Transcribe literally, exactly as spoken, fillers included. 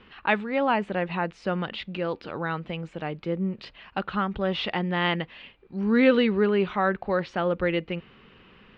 I've realized that I've had so much guilt around things that I didn't accomplish, and then really, really hardcore celebrated things